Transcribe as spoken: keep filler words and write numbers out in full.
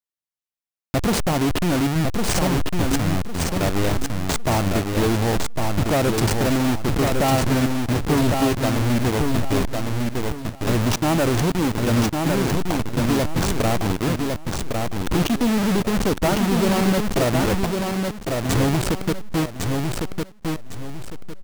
Naprostá většina lidí, naprostá většina lidí, právě spát dlouho, spát ukládat se stranou, ukládat se nepojíždět a nevíte ocítit, a nevíte ocítit. Ale když máme rozhodnout, ale když máme rozhodnout, udělat to správně, udělat to správně. Končíte někdy dokonce tak, že děláme pravdu, děláme pravdu. Znovu se ptát, znovu se ptát, znovu se ptát.